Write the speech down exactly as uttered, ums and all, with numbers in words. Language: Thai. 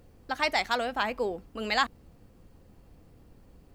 แล้วใครจ่ายค่ารถไฟฟ้าให้กูมึงไหมล่ะ